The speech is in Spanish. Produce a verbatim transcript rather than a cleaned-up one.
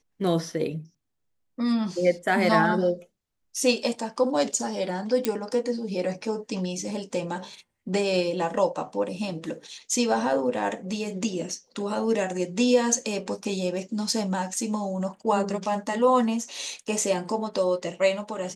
No sé, Mm, es no. exagerado. Sí, estás como exagerando. Yo lo que te sugiero es que optimices el tema de la ropa. Por ejemplo, si vas a durar diez días, tú vas a durar diez días, eh, pues que lleves, no sé, máximo unos cuatro pantalones que sean como todoterreno, por así